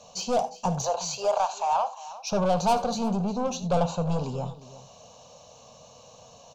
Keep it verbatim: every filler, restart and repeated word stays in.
exercia Rafel sobre els altres individus de la família.